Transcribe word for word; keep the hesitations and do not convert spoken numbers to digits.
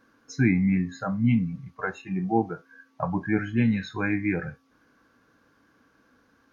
отцы имели сомнения и просили Бога об утверждении своей веры.